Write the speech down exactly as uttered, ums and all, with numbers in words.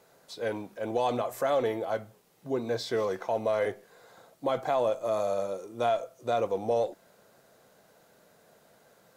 And, and while I'm not frowning, I wouldn't necessarily call my, my palate uh, that, that of a malt.